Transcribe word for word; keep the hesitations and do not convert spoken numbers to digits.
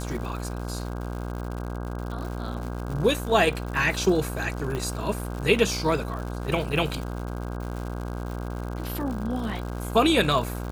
mystery boxes. Oh. With like actual factory stuff, they destroy the cards. They don't. They don't keep them. For what? Funny enough,